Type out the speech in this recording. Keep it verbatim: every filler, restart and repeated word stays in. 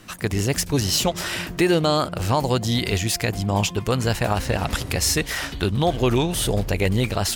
des expositions. Dès demain, vendredi et jusqu'à dimanche, de bonnes affaires à faire à prix cassé. De nombreux lots seront à gagner grâce